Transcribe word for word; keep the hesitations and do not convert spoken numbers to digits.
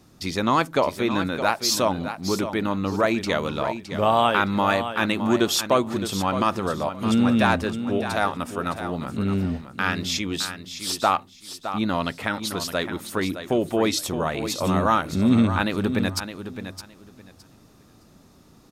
And I've got a feeling that that song would have been on the radio a lot, right, and my right, and it would have spoken to my mother a lot, because mm. my dad had walked out on her for another woman, mm. and she was stuck, you know, on a council estate with three, four boys to raise on her own, mm. and it would have been a.